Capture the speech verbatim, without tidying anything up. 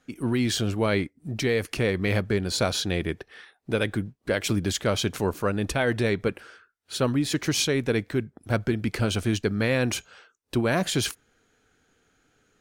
reasons why J F K may have been assassinated that I could actually discuss it for, for an entire day. But some researchers say that it could have been because of his demands to access